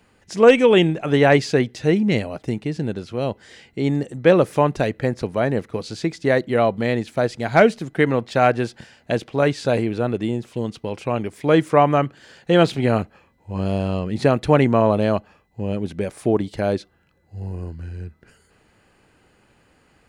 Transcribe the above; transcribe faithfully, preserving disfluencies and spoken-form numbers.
It's legal in the A C T now, I think, isn't it, as well? In Bellefonte, Pennsylvania, of course, a sixty-eight-year-old man is facing a host of criminal charges as police say he was under the influence while trying to flee from them. He must be going, wow, he's going twenty mile an hour. Well, it was about forty kays. Oh, man.